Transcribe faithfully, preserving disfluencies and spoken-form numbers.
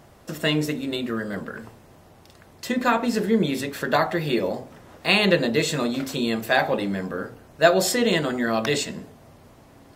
The things that you need to remember. Two copies of your music for Doctor Hill and an additional U T M faculty member that will sit in on your audition.